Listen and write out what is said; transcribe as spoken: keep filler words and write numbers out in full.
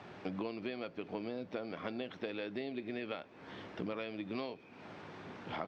גונבים, הפרחומט, אתה מחנך את הילדים לגניבה. אתה אומר להם לגנוב.